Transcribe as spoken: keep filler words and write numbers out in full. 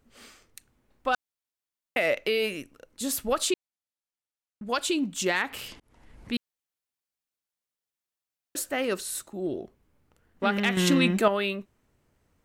But yeah, it, just watching watching Jack be first day of school, like mm. actually going